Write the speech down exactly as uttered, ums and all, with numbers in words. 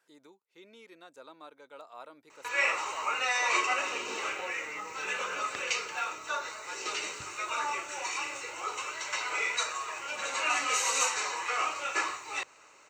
ಇದು ಹಿನ್ನೀರಿನ ಜಲಮಾರ್ಗಗಳ ಆರಂಭಿಕ